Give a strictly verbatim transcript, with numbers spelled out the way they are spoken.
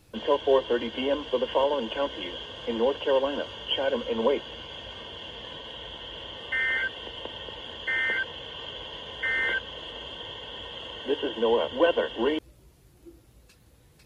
Until four thirty p m for the following counties in North Carolina: Chatham and Wake. This is NOAA weather.